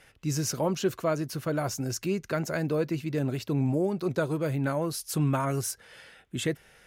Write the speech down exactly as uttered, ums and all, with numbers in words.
dieses Raumschiff quasi zu verlassen. Es geht ganz eindeutig wieder in Richtung Mond und darüber hinaus zum Mars. Wie schätzt